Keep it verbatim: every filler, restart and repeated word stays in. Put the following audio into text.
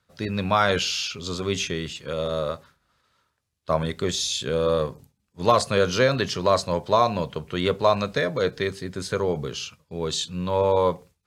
Ти не маєш зазвичай е, там якоїсь е, власної адженди чи власного плану, тобто є план на тебе, і ти, і ти це робиш. Ось, но